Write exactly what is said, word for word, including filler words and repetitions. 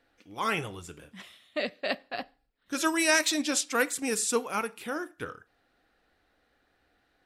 line, Elizabeth. Because her reaction just strikes me as so out of character.